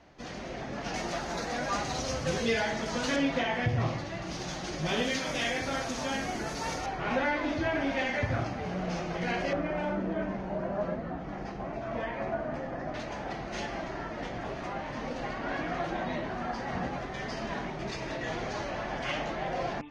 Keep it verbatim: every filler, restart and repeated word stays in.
మీరు అక్కడ కూర్చుంటే మీకు ఎగేస్తాం, మళ్ళీ మీకు ఎగేస్తాం. కూర్చోండి, అందరూ అక్కడ కూర్చోండి, మీకు ఎగేస్తాం. ఇక్కడ